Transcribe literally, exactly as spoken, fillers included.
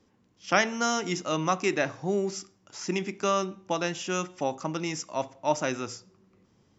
China is a market that holds significant potential for companies of all sizes